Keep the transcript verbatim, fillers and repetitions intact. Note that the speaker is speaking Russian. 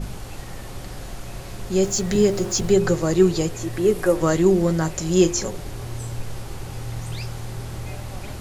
Я тебе это тебе говорю, я тебе говорю, он ответил.